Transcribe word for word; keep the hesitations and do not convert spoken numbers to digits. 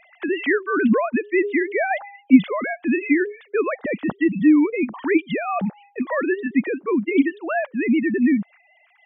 This here first brought the fifth year guy. He's gone after this year. Feels like Texas didn't do a great job. And part of this is because Bo Davis left. They needed a new